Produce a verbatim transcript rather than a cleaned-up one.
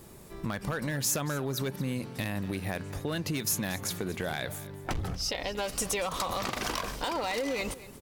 My partner, Summer, was with me, and we had plenty of snacks for the drive. Sure, I'd love to do a haul. Oh, I didn't even